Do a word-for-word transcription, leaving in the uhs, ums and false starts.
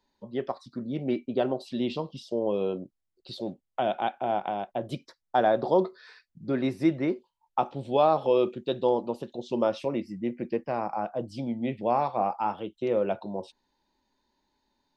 bien particulier, mais également les gens qui sont, euh, qui sont à, à, à, addicts à la drogue, de les aider à pouvoir, euh, peut-être dans, dans cette consommation, les aider peut-être à, à, à diminuer, voire à, à arrêter euh, la consommation.